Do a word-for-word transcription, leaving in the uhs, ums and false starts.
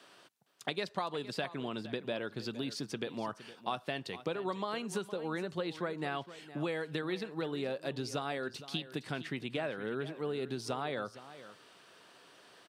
I guess probably I guess the second probably one is a bit better because at least it's a bit more authentic. But it reminds us that we're in a place right now where there isn't really a, a desire to keep the country together. There isn't really a desire